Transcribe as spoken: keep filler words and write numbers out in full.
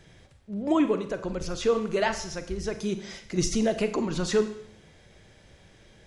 Muy bonita conversación, gracias a quien dice aquí, Cristina, qué conversación